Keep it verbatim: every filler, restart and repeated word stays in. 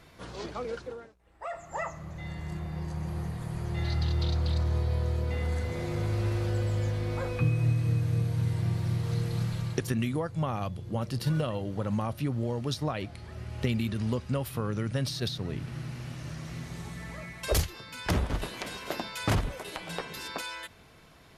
Tony, let's get around. If the New York mob wanted to know what a mafia war was like, they needed to look no further than Sicily.